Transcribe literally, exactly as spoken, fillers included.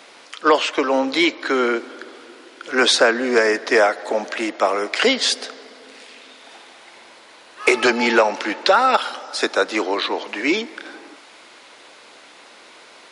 Lorsque l'on dit que le salut a été accompli par le Christ, et deux mille ans plus tard, c'est-à-dire aujourd'hui,